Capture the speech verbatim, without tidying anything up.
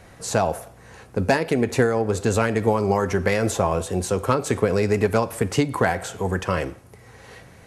itself. The backing material was designed to go on larger bandsaws, and so consequently they developed fatigue cracks over time.